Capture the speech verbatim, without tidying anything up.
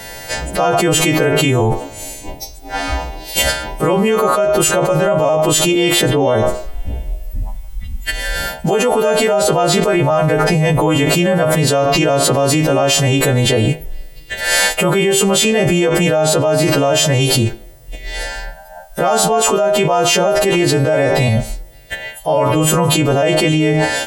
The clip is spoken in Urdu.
تاکہ اس کی ترقی ہو۔ رومیو کا خط اس کا پندرہ باب اس کی ایک سے دو آیت۔ وہ جو خدا کی راست بازی پر ایمان رکھتے ہیں کو یقیناً اپنی ذاتی راست بازی تلاش نہیں کرنی چاہیے، کیونکہ یسوع مسیح نے بھی اپنی راست بازی تلاش نہیں کی۔ راست باز خدا کی بادشاہت کے لیے زندہ رہتے ہیں اور دوسروں کی بھلائی کے لیے